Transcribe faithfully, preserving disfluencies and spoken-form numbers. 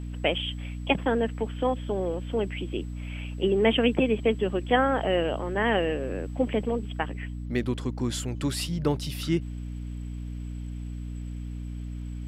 pêche. quatre-vingt-neuf pour cent sont, sont épuisés. Et une majorité d'espèces de requins euh, en a euh, complètement disparu. Mais d'autres causes sont aussi identifiées.